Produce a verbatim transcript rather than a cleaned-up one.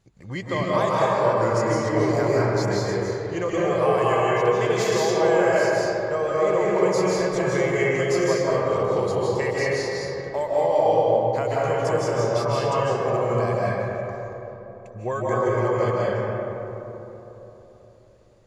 We thought I had all these things we have these things. You know, the Ohio, the Minnesota, the, you know, places in Pennsylvania, places like Oklahoma, Texas, are all having protests and trying to open up that work and open up that